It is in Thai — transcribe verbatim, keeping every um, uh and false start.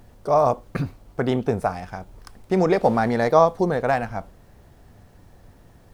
ก็พอดีตื่นสายครับพี่มุดเรียกผมมามีอะไรก็พูดมาเลยก็ได้นะครับ